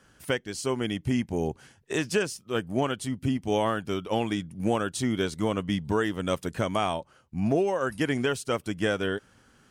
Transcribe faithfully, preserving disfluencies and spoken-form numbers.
affected so many people. It's just like one or two people aren't the only one or two that's going to be brave enough to come out. More are getting their stuff together.